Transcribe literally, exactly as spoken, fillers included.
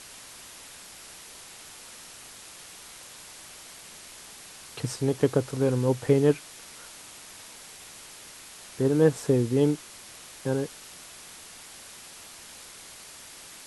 Kesinlikle katılıyorum. O peynir benim en sevdiğim, yani